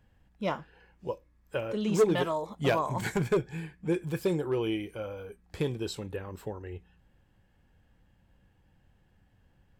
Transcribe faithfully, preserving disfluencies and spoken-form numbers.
Yeah. Well, uh, the least really metal the, yeah, of all. The, the, the thing that really uh, pinned this one down for me